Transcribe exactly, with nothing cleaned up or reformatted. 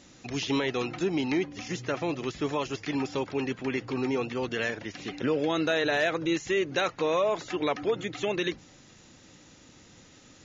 Mbujimayi dans deux minutes, juste avant de recevoir Jocelyne Moussa Oponde pour l'économie en dehors de la R D C. Le Rwanda et la R D C d'accord sur la production d'électricité.